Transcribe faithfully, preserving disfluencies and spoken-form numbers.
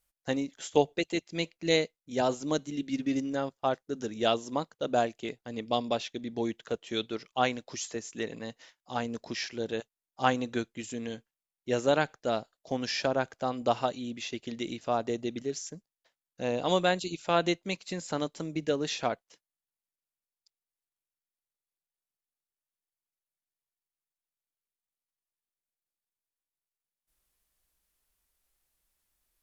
Hani sohbet etmekle yazma dili birbirinden farklıdır. Yazmak da belki hani bambaşka bir boyut katıyordur. Aynı kuş seslerini, aynı kuşları, aynı gökyüzünü yazarak da konuşaraktan daha iyi bir şekilde ifade edebilirsin. Ee, ama bence ifade etmek için sanatın bir dalı şart.